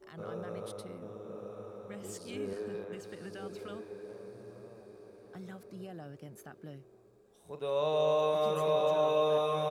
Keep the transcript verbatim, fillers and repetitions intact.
and I managed to rescue this bit of the dance floor. I love the yellow against that blue.